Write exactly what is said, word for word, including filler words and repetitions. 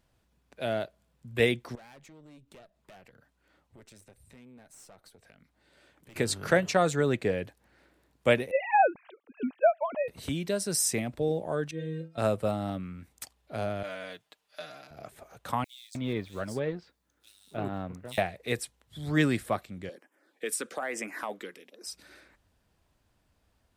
uh, they gradually get better, which is the thing that sucks with him. Because Crenshaw's really good, but it, he does a sample, R J, of um, uh, uh, Kanye's Runaways. Um, yeah, it's really fucking good. It's surprising how good it is.